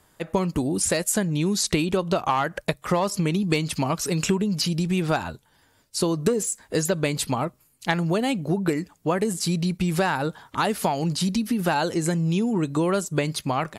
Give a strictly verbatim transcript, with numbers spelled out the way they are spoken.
five point two sets a new state of the art across many benchmarks including G D P val. So this is the benchmark, and when I googled what is G D P val, I found G D P val is a new rigorous benchmark